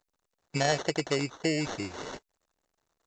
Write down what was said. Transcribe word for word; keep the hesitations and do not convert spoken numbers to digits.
Mathematical forces